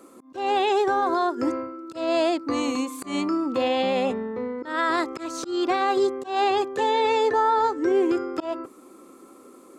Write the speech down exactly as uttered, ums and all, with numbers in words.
手を打って結んで、また開いて手を打って